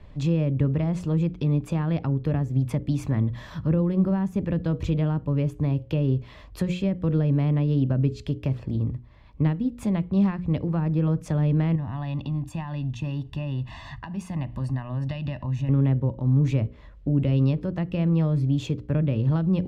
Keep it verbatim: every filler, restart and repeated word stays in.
že je dobré složit iniciály autora z více písmen. Rowlingová si proto přidala pověstné Kay, což je podle jména její babičky Kathleen. Navíc se na knihách neuvádělo celé jméno, ale jen iniciály J K, aby se nepoznalo, zda jde o ženu nebo o muže. Údajně to také mělo zvýšit prodej, hlavně